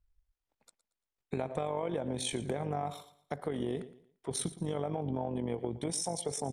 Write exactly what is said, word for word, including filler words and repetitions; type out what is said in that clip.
La parole est à Monsieur Bernard Accoyer, pour soutenir l'amendement numéro deux cent soixante-dix.